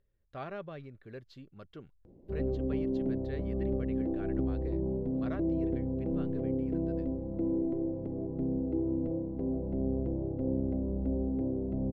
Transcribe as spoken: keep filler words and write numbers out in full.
தாராபாயின் கிளர்ச்சி மற்றும் பிரெஞ்சு பயிற்சி பெற்ற எதிரி படைகள் காரணமாக மராத்தியர்கள் பின்வாங்க வேண்டியிருந்தது.